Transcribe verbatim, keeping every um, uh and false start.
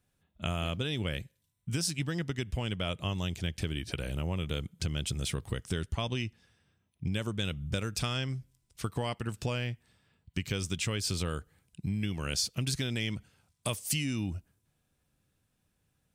Uh, but anyway, this is, you bring up a good point about online connectivity today, and I wanted to, to mention this real quick. There's probably never been a better time for cooperative play because the choices are numerous. I'm just going to name a few